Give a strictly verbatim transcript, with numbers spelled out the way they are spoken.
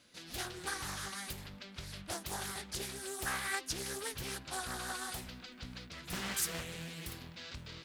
You're mine, but what do I do with you, boy? You say